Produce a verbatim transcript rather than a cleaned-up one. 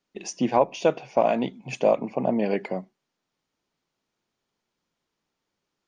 ist die Hauptstadt der Vereinigten Staaten von Amerika.